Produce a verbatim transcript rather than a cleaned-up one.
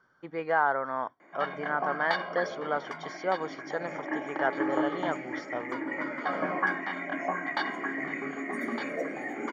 si piegarono ordinatamente sulla successiva posizione fortificata della linea Gustav.